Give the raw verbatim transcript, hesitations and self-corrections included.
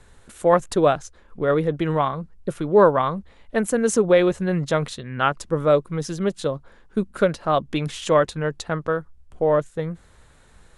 forth to us where we had been wrong, if we were wrong, and send us away with an injunction not to provoke Missus Mitchell, who couldn't help being short in her temper, poor thing.